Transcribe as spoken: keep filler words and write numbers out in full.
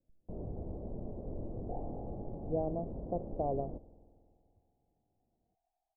Яма портала.